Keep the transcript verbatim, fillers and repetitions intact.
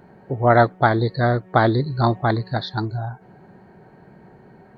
वडापालिका पालिका गाउँपालिकासँग